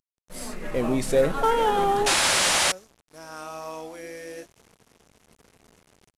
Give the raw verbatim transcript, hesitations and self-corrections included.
And we say, hi.